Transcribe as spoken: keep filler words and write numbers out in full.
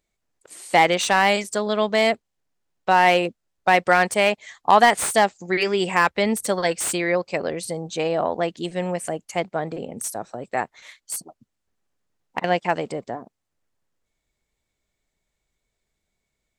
fetishized a little bit by by Bronte. All that stuff really happens to like serial killers in jail, like even with like Ted Bundy and stuff like that. So I like how they did that.